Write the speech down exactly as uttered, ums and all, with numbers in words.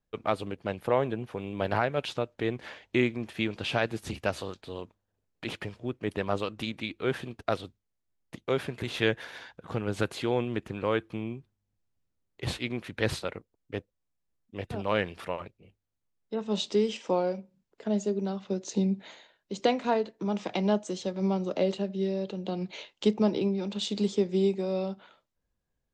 also mit meinen Freunden von meiner Heimatstadt bin, irgendwie unterscheidet sich das. Also ich bin gut mit dem. Also die, die öffent, also die öffentliche Konversation mit den Leuten ist irgendwie besser mit, mit den Ja, neuen Freunden. ja, verstehe ich voll. Kann ich sehr gut nachvollziehen. Ich denke halt, man verändert sich ja, wenn man so älter wird und dann geht man irgendwie unterschiedliche Wege.